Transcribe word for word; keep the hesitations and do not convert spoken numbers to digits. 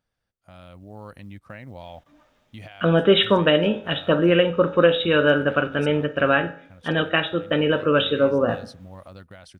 El mateix conveni establia la incorporació del Departament de Treball en el cas d'obtenir l'aprovació del govern.